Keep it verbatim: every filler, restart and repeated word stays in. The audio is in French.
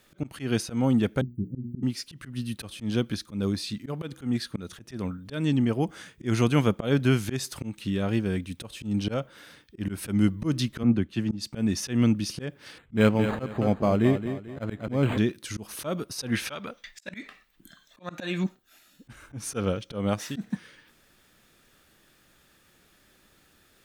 compris récemment, il n'y a pas de comics qui publie du Tortue Ninja, puisqu'on a aussi Urban Comics qu'on a traité dans le dernier numéro. Et aujourd'hui, on va parler de Vestron qui arrive avec du Tortue Ninja et le fameux Body Count de Kevin Eastman et Simon Bisley. Mais avant ça, pour en parler, avec moi, j'ai toujours Fab. Salut Fab. Salut. Comment allez-vous ? Ça va, je te remercie.